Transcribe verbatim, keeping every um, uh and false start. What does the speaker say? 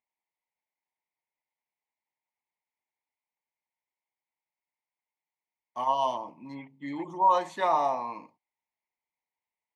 哦，你比如说像